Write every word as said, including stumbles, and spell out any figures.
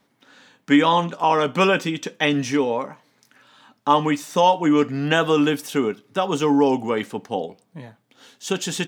beyond our ability to endure, and we thought we would never live through it. That was a rogue way for Paul. Yeah. Such a